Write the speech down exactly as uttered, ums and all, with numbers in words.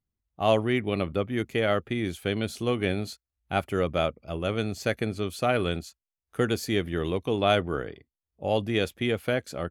I'll read one of W K R P's famous slogans after about eleven seconds of silence, courtesy of your local library. All D S P effects are